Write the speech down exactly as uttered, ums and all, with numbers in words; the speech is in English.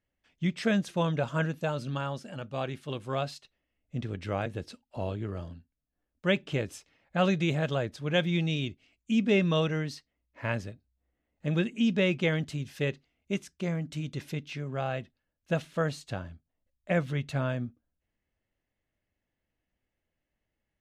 You transformed one hundred thousand miles and a body full of rust into a drive that's all your own. Brake kits, L E D headlights, whatever you need, eBay Motors has it. And with eBay Guaranteed Fit, it's guaranteed to fit your ride the first time, every time.